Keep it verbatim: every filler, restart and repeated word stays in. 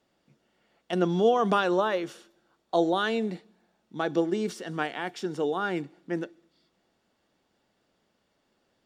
And the more my life aligned, my beliefs and my actions aligned, man, the,